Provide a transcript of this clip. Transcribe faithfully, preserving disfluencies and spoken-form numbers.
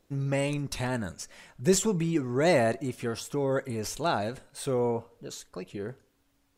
maintenance. This will be red if your store is live, so just click here